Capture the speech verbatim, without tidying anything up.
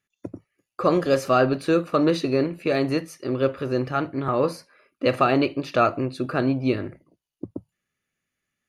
Kongresswahlbezirk von Michigan für einen Sitz im Repräsentantenhaus der Vereinigten Staaten zu kandidieren.